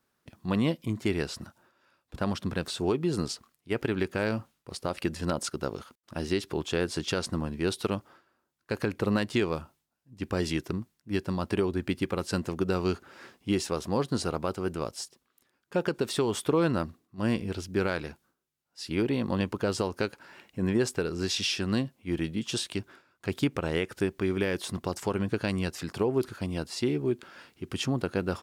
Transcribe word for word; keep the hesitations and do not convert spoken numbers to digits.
Мне интересно, потому что, например, в свой бизнес я привлекаю по ставке двенадцать годовых, а здесь, получается, частному инвестору как альтернатива депозитам, где-то от трёх до пяти процентов годовых, есть возможность зарабатывать двадцать. Как это все устроено, мы и разбирали с Юрием. Он мне показал, как инвесторы защищены юридически, какие проекты появляются на платформе, как они отфильтровывают, как они отсеивают, и почему такая